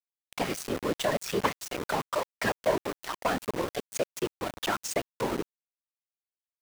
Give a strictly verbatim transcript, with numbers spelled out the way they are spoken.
屆時會再次提醒各局及部門有關服務的直接運作成本。